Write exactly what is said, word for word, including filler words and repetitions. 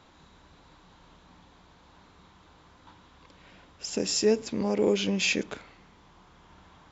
сосед мороженщик